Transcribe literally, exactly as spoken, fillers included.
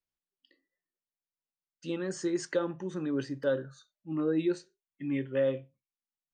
Tiene seis campus universitarios, uno de ellos en Israel.